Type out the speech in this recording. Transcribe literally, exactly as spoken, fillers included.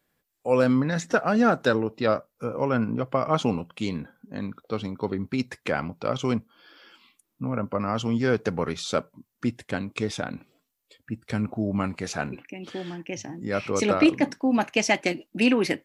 Olen minä sitä ajatellut ja olen jopa asunutkin, en tosin kovin pitkään, mutta asuin nuorempana asuin Göteborgissa pitkän kesän, pitkän kuuman kesän. Pitkän kuuman kesän. Ja tuota, silloin pitkät kuumat kesät ja viluiset